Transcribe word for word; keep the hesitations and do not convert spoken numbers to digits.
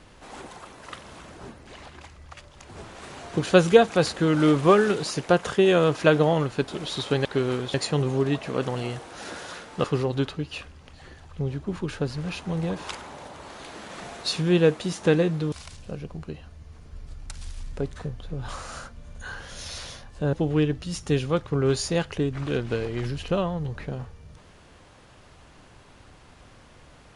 Faut que je fasse gaffe parce que le vol, c'est pas très euh, flagrant le fait que ce soit une, que, une action de voler, tu vois, dans les dans ce genre de trucs. Donc du coup, faut que je fasse vachement gaffe. Suivez la piste à l'aide de... Ah, j'ai compris. Pas être con, ça va. Euh, pour ouvrir les pistes, et je vois que le cercle est, euh, bah, est juste là, hein, donc... Euh...